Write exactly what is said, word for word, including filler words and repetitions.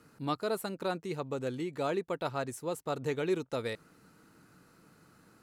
ಮಕರ ಸಂಕ್ರಾಂತಿ ಹಬ್ಬದಲ್ಲಿ ಗಾಳಿಪಟ ಹಾರಿಸುವ ಸ್ಪರ್ಧೆಗಳಿರುತ್ತವೆ.